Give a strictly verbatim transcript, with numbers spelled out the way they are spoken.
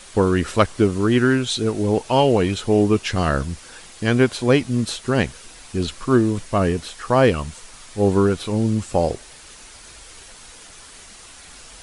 For reflective readers, it will always hold a charm, and its latent strength is proved by its triumph over its own fault.